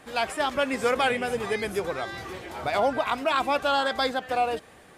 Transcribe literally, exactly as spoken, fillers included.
লাগছে আমরা নিজের বাড়ির মাঝে নিজে মেহেন্দি করলাম ভাই এখন আমরা আফা তারারে বা হিসাব তারারে